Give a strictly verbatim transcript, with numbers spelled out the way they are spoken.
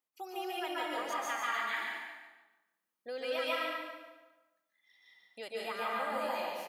พรุ่งนี้มีวันหยุดราชการนะรู้หรือยังหยุดยาวด้วย